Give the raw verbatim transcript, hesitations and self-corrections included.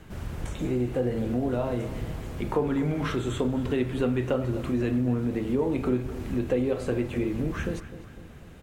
les états d'animaux là, et, et comme les mouches se sont montrées les plus embêtantes de tous les animaux, même des lions, et que le, le tailleur savait tuer les mouches,